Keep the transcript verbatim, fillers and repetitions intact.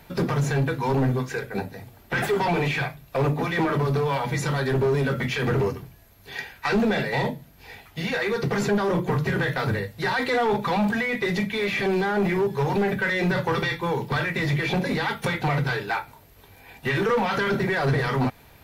ಹತ್ತು percent government ಹೋಗಿ ಸೇರ್ಕಣತ್ತೆ. ಪ್ರತಿಯೊಬ್ಬ ಮನುಷ್ಯ ಅವನು ಕೂಲಿ ಮಾಡಬಹುದು, ಆಫೀಸರ್ ಆಗಿರ್ಬೋದು, ಇಲ್ಲ ಭಿಕ್ಷೆ ಬಿಡ್ಬೋದು. ಅಂದ್ಮೇಲೆ ಈ ಐವತ್ತು ಪರ್ಸೆಂಟ್ ಅವ್ರಿಗೆ ಕೊಡ್ತಿರ್ಬೇಕಾದ್ರೆ ಯಾಕೆ ನಾವು ಕಂಪ್ಲೀಟ್ ಎಜುಕೇಶನ್ ನ ನೀವು ಗೌರ್ಮೆಂಟ್ ಕಡೆಯಿಂದ ಕೊಡಬೇಕು, ಕ್ವಾಲಿಟಿ ಎಜುಕೇಶನ್ ಅಂತ ಯಾಕೆ ಫೈಟ್ ಮಾಡ್ತಾ ಇಲ್ಲ? ಎಲ್ಲರೂ ಮಾತಾಡ್ತೀವಿ, ಆದ್ರೆ ಯಾರು